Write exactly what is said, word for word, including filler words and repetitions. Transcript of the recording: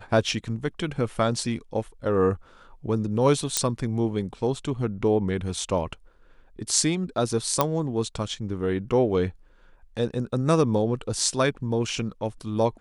had she convicted her fancy of error when the noise of something moving close to her door made her start. It seemed as if someone was touching the very doorway, and in another moment a slight motion of the lock